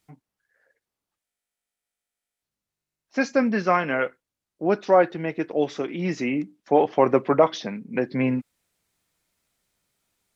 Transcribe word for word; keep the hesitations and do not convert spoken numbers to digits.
System designer would try to make it also easy for, for the production. That means